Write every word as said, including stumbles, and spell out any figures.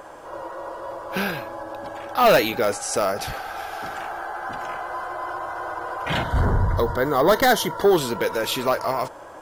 I'll let you guys decide. Open. I like how she pauses a bit there. She's like, oh,